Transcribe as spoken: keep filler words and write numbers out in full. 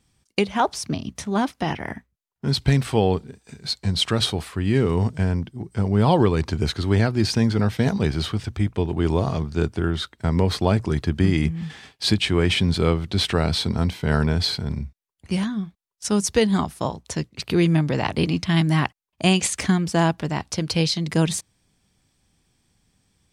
it helps me to love better. It's painful and stressful for you, and we all relate to this because we have these things in our families. It's with the people that we love that there's uh, most likely to be mm-hmm. situations of distress and unfairness. And yeah, so it's been helpful to remember that anytime that angst comes up or that temptation to go to